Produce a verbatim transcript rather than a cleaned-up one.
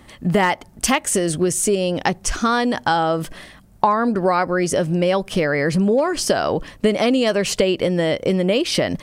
that Texas was seeing a ton of armed robberies of mail carriers, more so than any other state in the in the nation.